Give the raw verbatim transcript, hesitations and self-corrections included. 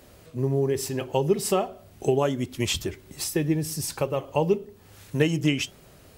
numunesini alırsa olay bitmiştir. İstediğiniz siz kadar alın, neyi değiştirin?